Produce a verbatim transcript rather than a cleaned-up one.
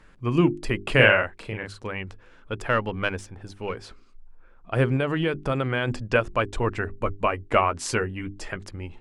"Leloup, take care!" Kane exclaimed, a terrible menace in his voice. "I have never yet done a man to death by torture, but by God, sir, you tempt me."